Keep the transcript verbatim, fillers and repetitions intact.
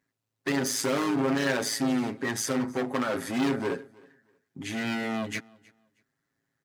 pensando, né, assim, pensando um pouco na vida, de, de